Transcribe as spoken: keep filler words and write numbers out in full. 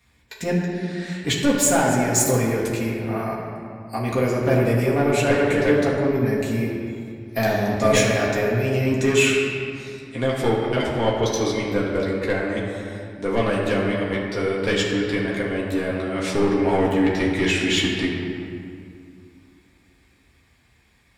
És több száz ilyen sztori jött ki, a, amikor ez a per ugye nyilvánosságra került, akkor mindenki elmondta a saját élményeit, és... Én nem, fog, nem fogom a poszthoz mindent belinkelni, de van egy, amit te is küldtél nekem, egy ilyen fórum, ahol gyűjtik és frissítik